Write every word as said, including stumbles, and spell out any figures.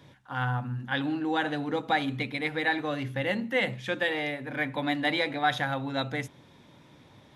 a algún lugar de Europa y te querés ver algo diferente, yo te recomendaría que vayas a Budapest.